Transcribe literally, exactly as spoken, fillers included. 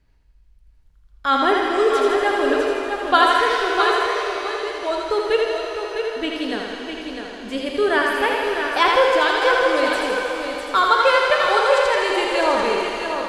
আমার মূল চিন্তা হলো বাসটা সময় গন্তব্যে বেকি না যেহেতু রাস্তায় এত যানজট রয়েছে আমাকে একটা অনুষ্ঠানে যেতে হবে।